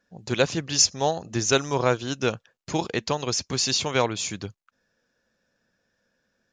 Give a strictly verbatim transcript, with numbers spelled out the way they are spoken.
de l'affaiblissement des Almoravides pour étendre ses possessions vers le sud.